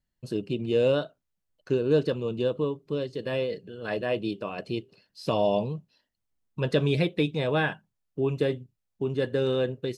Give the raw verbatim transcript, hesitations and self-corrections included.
หนังสือพิมพ์เยอะคือเลือกจำนวนเยอะเพื่อเพื่อจะได้รายได้ดีต่ออาทิตย์สองมันจะมีให้ติ๊กไงว่าคุณจะคุณจะเดินไป